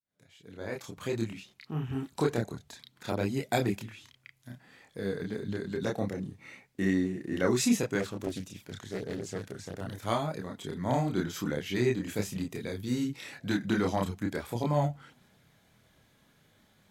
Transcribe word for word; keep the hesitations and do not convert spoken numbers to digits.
Elle va être près de lui, mmh. côte à côte, travailler avec lui, hein, euh, le, le, l'accompagner. Et, et là aussi, ça peut être positif, parce que ça, ça, ça permettra éventuellement de le soulager, de lui faciliter la vie, de, de le rendre plus performant.